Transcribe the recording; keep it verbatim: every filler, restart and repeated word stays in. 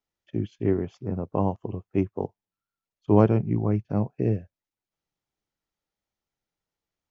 too seriously in a bar full of people, so why don't you wait out here?